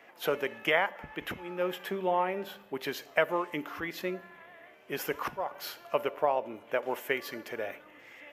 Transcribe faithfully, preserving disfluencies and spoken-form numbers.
So the gap between those two lines, which is ever increasing, is the crux of the problem that we're facing today.